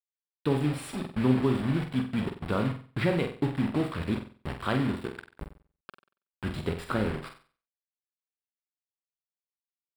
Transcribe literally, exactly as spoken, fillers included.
Dans une si nombreuse multitude d'hommes, jamais aucune confrérie n'a trahi le feu. Petit extrait.